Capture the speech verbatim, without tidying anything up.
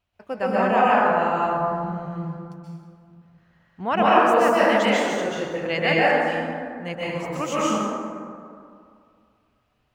Tako da mora, mora postojati nešto što ćete predati nekom stručnom